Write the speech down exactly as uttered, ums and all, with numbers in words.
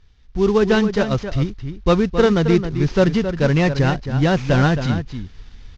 पूर्वजांच्या अस्थी पवित्र नदीत विसर्जित करण्याच्या या सणाची